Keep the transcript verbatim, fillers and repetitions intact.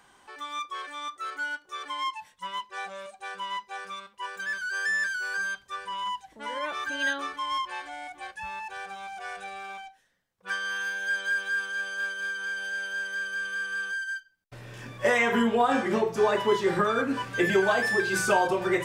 Order up, Pino. Hey everyone, we hope you liked what you heard. If you liked what you saw, don't forget to